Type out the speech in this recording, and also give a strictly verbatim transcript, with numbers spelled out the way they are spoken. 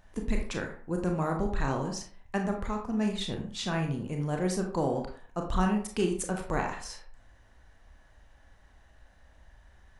The picture with the marble palace and the proclamation shining in letters of gold upon its gates of brass.